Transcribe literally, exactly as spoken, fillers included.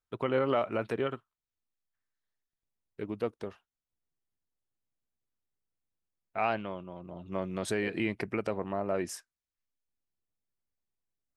¿Cuál era la, la anterior? The Good Doctor. Ah, no, no, no, no, no sé. ¿Y en qué plataforma la viste?